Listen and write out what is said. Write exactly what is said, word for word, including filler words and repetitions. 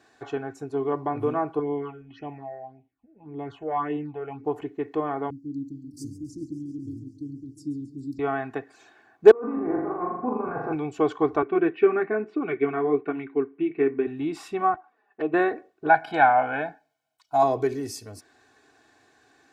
cioè nel senso che ho Mhm. abbandonato, diciamo, la sua indole un po' fricchettona da un po' di tempo. Il passato mi avrebbe fatto impazzire positivamente. Devo dire che però, pur non essendo un suo ascoltatore, c'è una canzone che una volta mi colpì, che è bellissima, ed è La chiave. Ah, oh, bellissima.